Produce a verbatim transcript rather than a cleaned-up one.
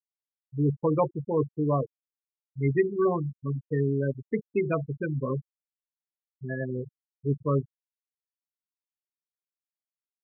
He was pulled up before two hours. He didn't run until uh, the sixteenth of December, uh, which was